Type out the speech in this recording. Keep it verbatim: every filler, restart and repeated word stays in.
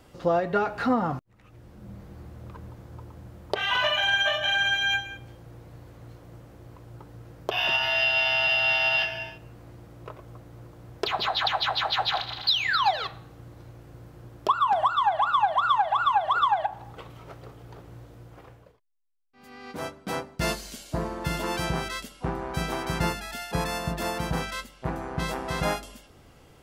supply dot com.